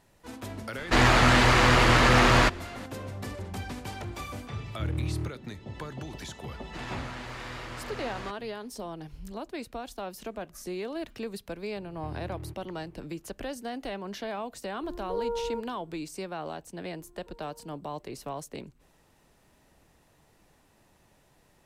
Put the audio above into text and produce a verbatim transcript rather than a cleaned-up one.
Ar izpratni par būtisko. Studijā Mārija Ansone. Latvijas pārstāvis Roberts Zīle ir kļuvis par vienu no Eiropas parlamenta viceprezidentiem, un šajā augstajā amatā līdz šim nav bijis ievēlēts neviens deputāts no Baltijas valstīm.